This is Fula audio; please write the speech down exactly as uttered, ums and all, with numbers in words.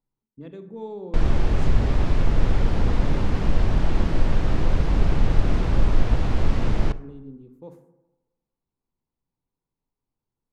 ñade goo leydi ndi fof